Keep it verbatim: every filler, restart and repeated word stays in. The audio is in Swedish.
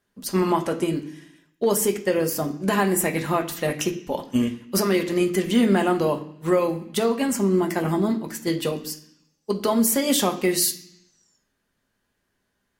som har matat in åsikter och sånt. Det här har ni säkert hört flera klipp på. Mm. Och som har gjort en intervju mellan då Joe Rogan, som man kallar honom, och Steve Jobs. Och de säger saker